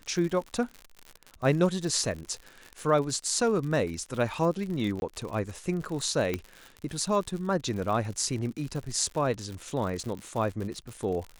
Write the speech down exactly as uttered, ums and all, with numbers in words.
true doctor?" I nodded assent, for I was so amazed that I hardly knew what to either think or say. It was hard to imagine that I had seen him eat up his spiders and flies not five minutes before.